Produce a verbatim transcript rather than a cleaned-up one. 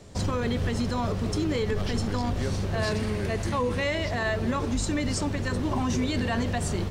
Entre les présidents Poutine et le président euh, Traoré euh, lors du sommet de Saint-Pétersbourg en juillet de l'année passée.